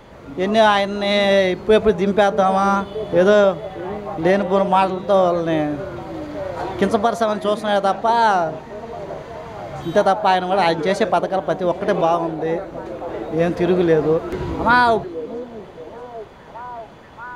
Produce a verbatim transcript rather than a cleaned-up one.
ఎన్ని ఆయన్ని ఇప్పుడు ఎప్పుడు దింపేద్దామా, ఏదో లేనిపోని మాటలతో వాళ్ళని కించపరచామని చూస్తున్నాయి తప్ప, ఇంతే తప్ప ఆయన కూడా ఆయన చేసే పథకాలు ప్రతి ఒక్కటే బాగుంది, ఏం తిరుగులేదు.